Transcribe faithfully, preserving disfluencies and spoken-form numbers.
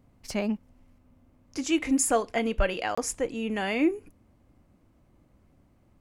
Did you consult anybody else that you know?